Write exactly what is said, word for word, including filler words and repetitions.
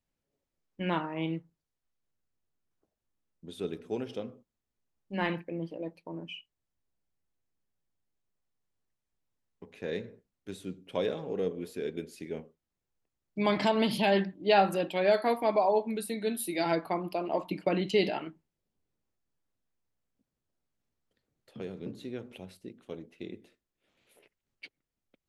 Nein. Bist du elektronisch dann? Nein, ich bin nicht elektronisch. Okay. Bist du teuer oder bist du eher günstiger? Man kann mich halt, ja, sehr teuer kaufen, aber auch ein bisschen günstiger halt, kommt dann auf die Qualität an. Teuer, günstiger, Plastik, Qualität.